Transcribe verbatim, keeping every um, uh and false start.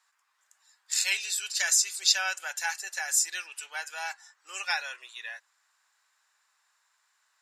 خیلی زود کثیف می شود و تحت تأثیر رطوبت و نور قرار می گیرد.